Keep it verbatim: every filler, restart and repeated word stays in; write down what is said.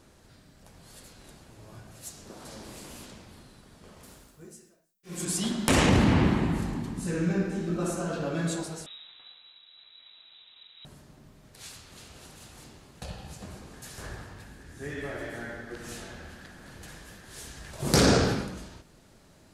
Vous voyez, c'est comme ceci. C'est le même type de passage, la même sensation.